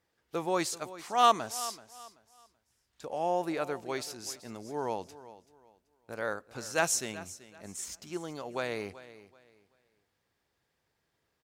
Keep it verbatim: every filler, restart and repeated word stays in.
the voice of promise to all the other voices in the world that are possessing and stealing away